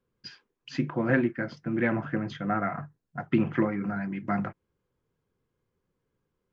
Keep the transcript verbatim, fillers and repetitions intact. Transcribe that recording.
psicodélicas, tendríamos que mencionar a, a Pink Floyd, una de mis bandas.